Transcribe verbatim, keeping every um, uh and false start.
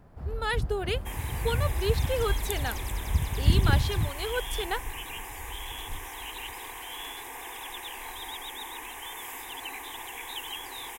মাস ধরে কোনো বৃষ্টি হচ্ছে না। এই মাসে মনে হচ্ছে না